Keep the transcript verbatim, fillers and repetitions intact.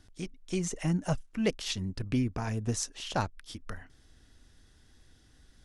It is an affliction to be by this shopkeeper.